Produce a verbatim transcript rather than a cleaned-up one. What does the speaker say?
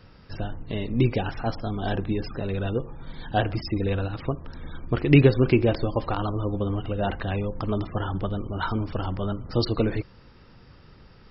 dhiigga cas ama R B S ka la yiraahdo R B C ka la yiraahdo afwan marka dhiiggaas markay gaarto waa qofka calaamadaha ugu badan marka laga arkayo qandhada faraha badan madax xanuun faraha badan saasoo kale